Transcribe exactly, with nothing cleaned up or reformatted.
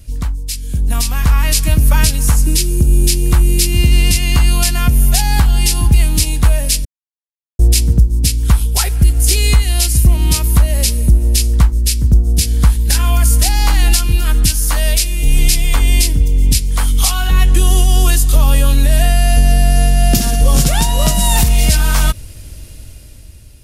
Now my eyes can finally see. When I fell, you give me grace. Wipe the tears from my face. Now I stand, I'm not the same. All I do is call your name.